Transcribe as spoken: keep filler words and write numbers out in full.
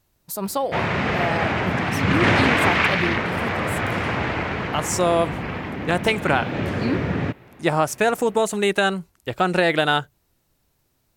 som så. Eh, hur insatt är du i fotboll? Alltså, jag har tänkt på det här. Mm. Jag har spelat fotboll som liten. Jag kan reglerna.